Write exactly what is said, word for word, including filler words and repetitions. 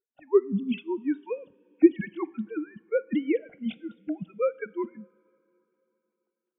Сегодня ничего не слышал. Хочу рассказать про три отличных способа, которые